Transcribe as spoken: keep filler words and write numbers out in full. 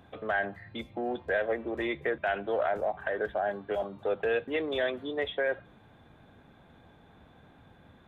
منفی بود در واقع دوره‌ای که صندوق الان خریدش انجام داده. یه میانگین شاید